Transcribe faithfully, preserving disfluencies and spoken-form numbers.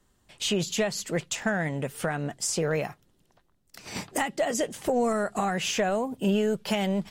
She's just returned from Syria. That does it for our show. You can